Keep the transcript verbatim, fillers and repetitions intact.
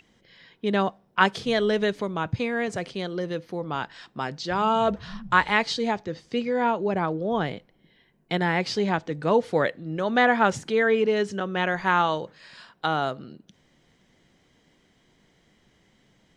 You know, I can't live it for my parents. I can't live it for my, my job. I actually have to figure out what I want, and I actually have to go for it. No matter how scary it is, no matter how, um,